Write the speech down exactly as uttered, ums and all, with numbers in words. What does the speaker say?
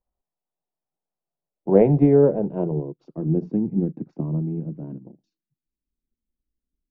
Reindeer and antelopes are missing in your taxonomy of animals.